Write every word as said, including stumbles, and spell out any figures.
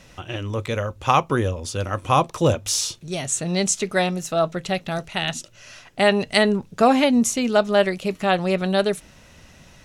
and look at our pop reels and our pop clips. Yes, and Instagram as well. Protect our past. And and go ahead and see Love Letter at Cape Cod. We have another